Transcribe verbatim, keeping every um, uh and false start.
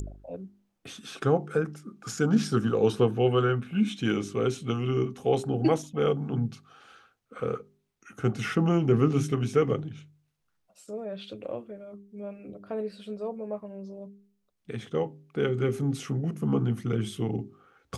Ähm, Ich ich glaube halt, dass der nicht so viel Auslauf braucht, weil er 'n Plüschtier ist, weißt du? Der würde draußen auch nass werden und, äh, könnte schimmeln. Der will das, glaube ich, selber nicht. ach so, ja, stimmt auch wieder. Man, man kann ja nicht so schön sauber machen und so. Ja, ich glaube, der der findet es schon gut, wenn man den vielleicht so